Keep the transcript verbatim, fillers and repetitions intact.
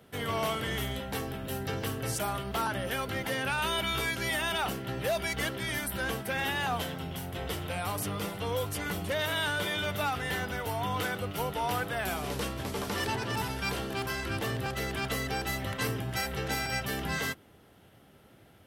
New Orleans. Somebody help me get out of Louisiana. Help me get to Houston town. There are some folks who care a little about me, and they won't let the poor boy down.